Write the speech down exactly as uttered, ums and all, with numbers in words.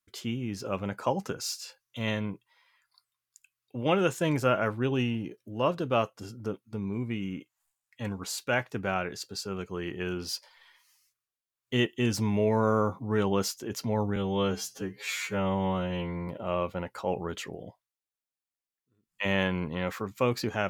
expertise of an occultist. And one of the things I really loved about the, the, the movie and respect about it specifically is it is more realistic. It's more realistic showing of an occult ritual. And, you know, for folks who haven't